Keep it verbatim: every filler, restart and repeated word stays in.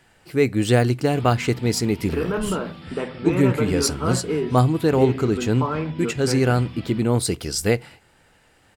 ve güzellikler bahşetmesini diliyoruz. Bugünkü yazımız Mahmut Erol Kılıç'ın üç Haziran iki bin on sekiz'de